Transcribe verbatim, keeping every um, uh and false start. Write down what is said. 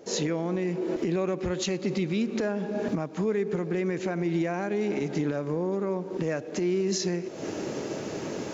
i loro progetti di vita, ma pure i problemi familiari e di lavoro, le attese.